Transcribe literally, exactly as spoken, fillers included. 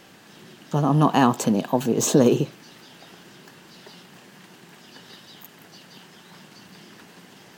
But I'm not out in it, obviously.